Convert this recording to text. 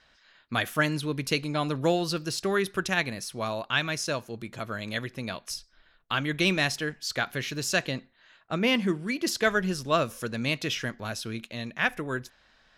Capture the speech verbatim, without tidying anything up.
My friends will be taking on the roles of the story's protagonists, while I myself will be covering everything else. I'm your game master, Scott Fisher the Second, a man who rediscovered his love for the mantis shrimp last week and afterwards